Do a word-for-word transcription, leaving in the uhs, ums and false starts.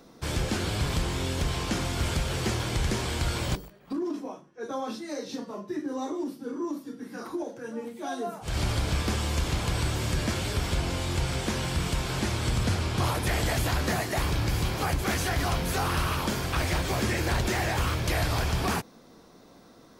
Дружба — это важнее, чем там ты белорус, ты русский, ты хохол, ты американец. Подели за меня, хоть выше глаза, а какой ты на деле кинуть по...